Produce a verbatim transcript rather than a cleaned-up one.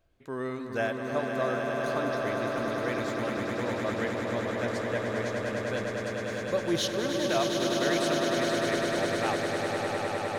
That helped our country become the greatest one in the world, our great republic. That's the Declaration of Independence. But we screwed it up with a very simple piece of paper called the ballot.